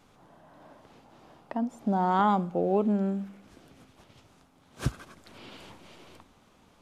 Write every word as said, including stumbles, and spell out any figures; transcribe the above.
Ganz nah am Boden.